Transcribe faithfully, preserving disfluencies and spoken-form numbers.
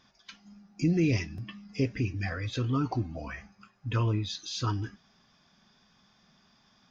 In the end, Eppie marries a local boy, Dolly's son.